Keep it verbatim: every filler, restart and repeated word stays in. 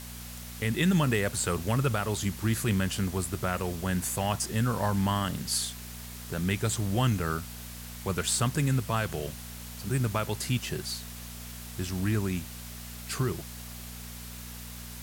And in the Monday episode, one of the battles you briefly mentioned was the battle when thoughts enter our minds that make us wonder whether something in the Bible, something the Bible teaches, is really true.